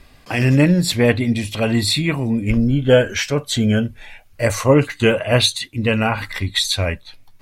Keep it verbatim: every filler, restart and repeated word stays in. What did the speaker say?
Eine nennenswerte Industrialisierung in Niederstotzingen erfolgte erst in der Nachkriegszeit.